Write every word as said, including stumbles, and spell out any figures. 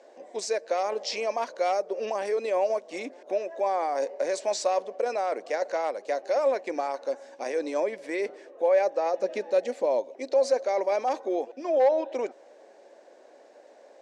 O Zé Carlos tinha marcado uma reunião aqui com, com a responsável do plenário, que é a Carla, que é a Carla que marca a reunião e vê qual é a data que está de folga. Então o Zé Carlos vai e marcou. No outro